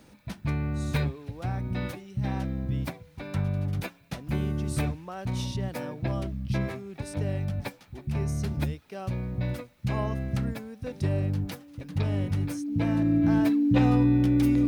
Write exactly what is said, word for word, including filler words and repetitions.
so I can be happy. I need you so much and I want you to stay. We'll kiss and make up all through the day, and when it's not, I know you